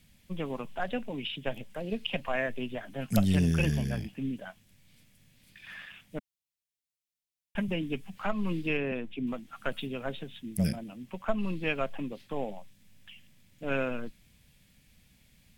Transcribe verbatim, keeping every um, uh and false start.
적으로 따져보기 시작했다 이렇게 봐야 되지 않을까 저는 예. 그런 생각이 듭니다. 그런데 이제 북한 문제 지금 아까 지적하셨습니다만 네. 북한 문제 같은 것도 어,